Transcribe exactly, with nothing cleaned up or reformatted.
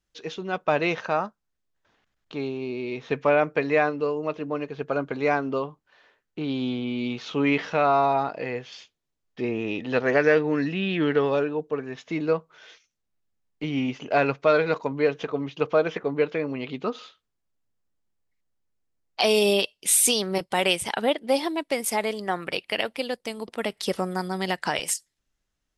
Es una pareja que se paran peleando, un matrimonio que se paran peleando y su hija este, le regala algún libro, algo por el estilo, y a los padres los convierte, los padres se convierten en muñequitos. Eh, sí, me parece. A ver, déjame pensar el nombre. Creo que lo tengo por aquí rondándome la cabeza.